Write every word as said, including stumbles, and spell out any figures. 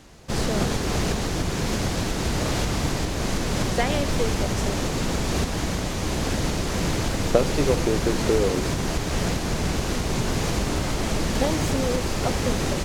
Все. Seilfilterze. Was liegt auf der Filterze? Grenzenlos auf Filter.